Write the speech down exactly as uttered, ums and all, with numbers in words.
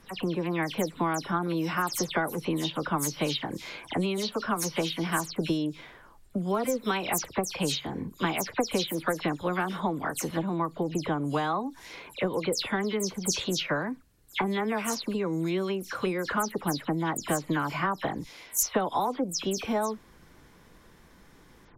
And giving our kids more autonomy, you have to start with the initial conversation. And the initial conversation has to be, what is my expectation? My expectation, for example, around homework is that homework will be done well, it will get turned into the teacher, and then there has to be a really clear consequence when that does not happen. So all the details